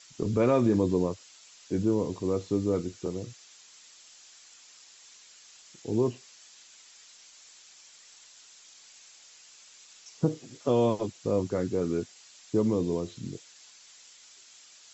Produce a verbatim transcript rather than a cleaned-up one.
Ben alayım o zaman. Dedim o kadar söz verdik sana. Olur. Tamam tamam kanka hadi. Yapma o zaman şimdi.